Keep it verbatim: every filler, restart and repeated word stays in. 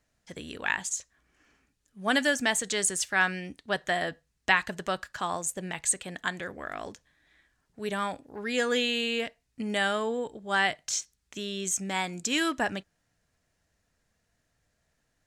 to the U S. One of those messages is from what the back of the book calls the Mexican underworld. We don't really know what these men do, but